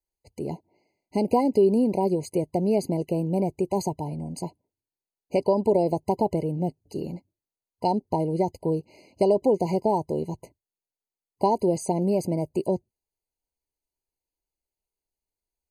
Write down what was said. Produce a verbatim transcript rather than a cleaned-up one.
Hän kääntyi niin rajusti, että mies melkein menetti tasapainonsa. He kompuroivat takaperin mökkiin. Kamppailu jatkui ja lopulta he kaatuivat. Kaatuessaan mies menetti ot